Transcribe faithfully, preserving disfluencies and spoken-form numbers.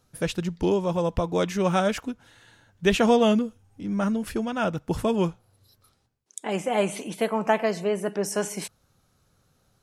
festa de boa, vai rolar pagode, churrasco, deixa rolando, mas não filma nada, por favor. É, é, e sem contar que às vezes a pessoa se